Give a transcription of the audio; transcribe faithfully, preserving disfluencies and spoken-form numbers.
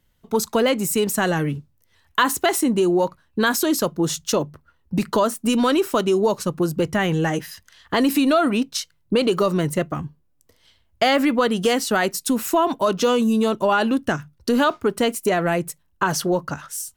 suppose collect the same salary. As person dey work, na so e suppose chop, because the money for the work suppose better in life. And if e no reach, make the government help am. Everybody gets right to form or join union or aluta to help protect their rights as workers.